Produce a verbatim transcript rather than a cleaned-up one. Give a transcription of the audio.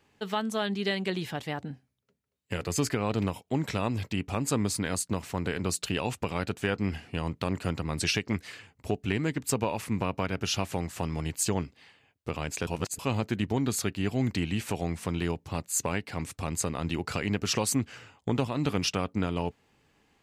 Wann sollen die denn geliefert werden? Ja, das ist gerade noch unklar. Die Panzer müssen erst noch von der Industrie aufbereitet werden. Ja, und dann könnte man sie schicken. Probleme gibt's aber offenbar bei der Beschaffung von Munition. Bereits letzte Woche hatte die Bundesregierung die Lieferung von Leopard zwei Kampfpanzern an die Ukraine beschlossen und auch anderen Staaten erlaubt,